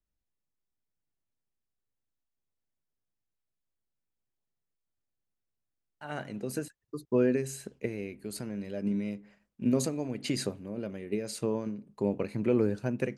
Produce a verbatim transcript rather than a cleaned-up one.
Ah, entonces los poderes eh, que usan en el anime no son como hechizos, ¿no? La mayoría son, como por ejemplo los de Hunter